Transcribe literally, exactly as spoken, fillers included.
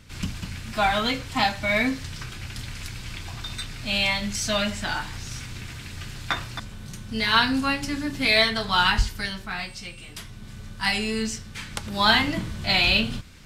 garlic pepper, and soy sauce. Now I'm going to prepare the wash for the fried chicken. I use one egg,